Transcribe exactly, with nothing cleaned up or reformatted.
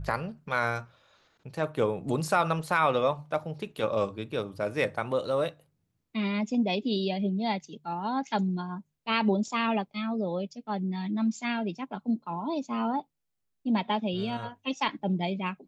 chắn mà theo kiểu bốn sao năm sao được không? Tao không thích kiểu ở cái kiểu giá rẻ tạm bợ đâu ấy. À, trên đấy thì ờ, hình như là chỉ có tầm uh, ba bốn sao là cao rồi, chứ còn uh, năm sao thì chắc là không có hay sao ấy. Nhưng mà tao thấy ờ, À, khách sạn tầm đấy giá cũng